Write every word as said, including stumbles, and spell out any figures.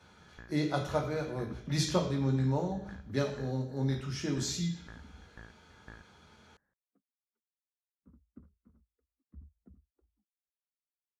Et à travers euh, l'histoire des monuments, bien, on, on est touché aussi